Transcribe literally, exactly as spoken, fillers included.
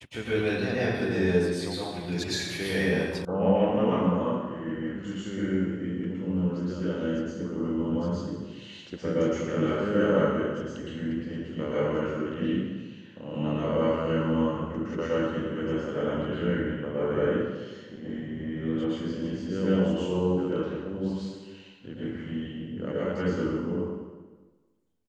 Tu peux me donner un peu des exemples de ce que tu fais à ti Oh, normalement, et tout ce que et ton investisseur analytique pour le moment, c'est C'est pas c'est pas tout à l'affaire avec la sécurité qui ravage le pays. On n'en a pas vraiment tout le choix qui peut rester à la maison et qui n'a pas travailler. Et lorsque c'est nécessaire, on sort faire des courses, et puis après, c'est le boulot.